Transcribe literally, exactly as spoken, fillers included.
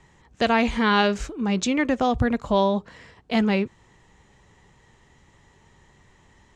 that I have my junior developer, Nicole, and my